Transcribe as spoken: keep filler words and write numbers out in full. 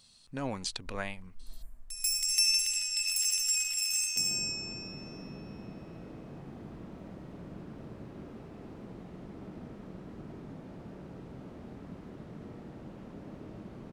No one's to blame.